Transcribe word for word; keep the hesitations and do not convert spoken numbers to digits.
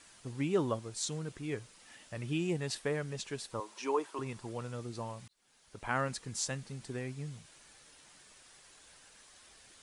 The real lover soon appeared, and he and his fair mistress fell joyfully into one another's arms, the parents consenting to their union.